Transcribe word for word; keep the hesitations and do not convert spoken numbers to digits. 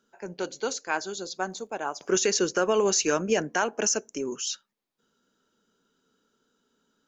que en tots dos casos es van superar els processos d'avaluació ambiental preceptius.